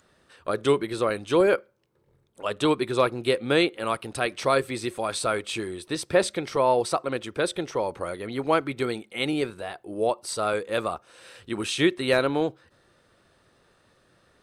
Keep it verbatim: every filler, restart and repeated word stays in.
I do it because I enjoy it. I do it because I can get meat and I can take trophies if I so choose. This pest control, supplementary pest control program, you won't be doing any of that whatsoever. You will shoot the animal.